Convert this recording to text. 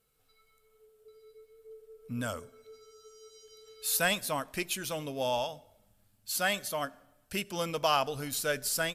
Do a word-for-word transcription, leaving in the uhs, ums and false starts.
No. Saints aren't pictures on the wall. Saints aren't people in the Bible who said saint